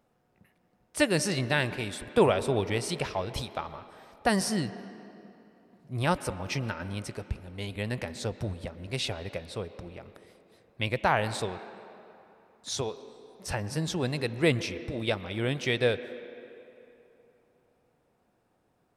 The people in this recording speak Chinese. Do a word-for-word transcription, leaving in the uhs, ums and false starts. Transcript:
这个事情当然可以说，对我来说，我觉得是一个好的体罚嘛。但是你要怎么去拿捏这个平衡？每个人的感受不一样，每个小孩的感受也不一样，每个大人所所产生出的那个 range 也不一样嘛。有人觉得